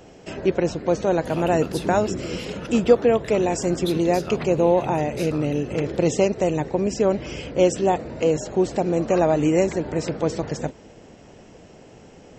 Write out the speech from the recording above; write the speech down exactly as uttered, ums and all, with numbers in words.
y presupuesto de la Cámara de Diputados, y yo creo que la sensibilidad que quedó eh, en el eh, presente en la comisión es la es justamente la validez del presupuesto que está